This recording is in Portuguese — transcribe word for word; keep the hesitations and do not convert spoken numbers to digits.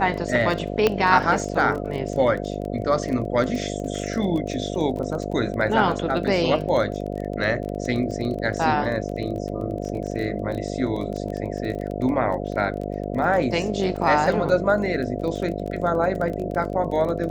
Tá, então você é, pode pegar arrastar, a pessoa mesmo. Pode. Então, assim, não pode chute, soco, essas coisas, mas não, arrastar a pessoa bem. Pode, né? Sem, sem assim, tá. né? Sem, sem, sem ser malicioso, assim, sem ser do mal, sabe? Mas Entendi, claro. essa é uma das maneiras. Então, sua equipe vai lá e vai tentar com a bola